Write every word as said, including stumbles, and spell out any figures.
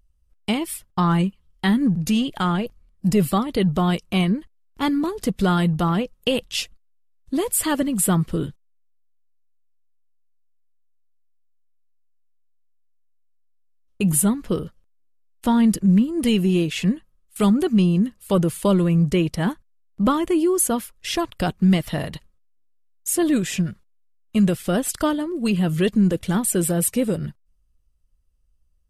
F I and D I divided by N and multiplied by H. Let's have an example. Example: find mean deviation from the mean for the following data by the use of shortcut method. Solution: in the first column we have written the classes as given.